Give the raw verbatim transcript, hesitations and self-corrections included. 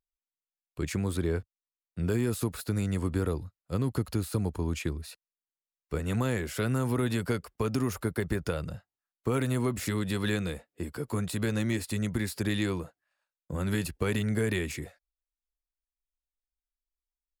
Почему зря? Да я, собственно, и не выбирал. Оно как-то само получилось. Понимаешь, она вроде как подружка капитана. Парни вообще удивлены, и как он тебя на месте не пристрелил. Он ведь парень горячий.